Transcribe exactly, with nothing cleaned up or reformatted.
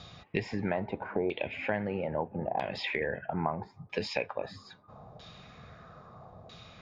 This is meant to create a friendly and open atmosphere amongst the cyclists.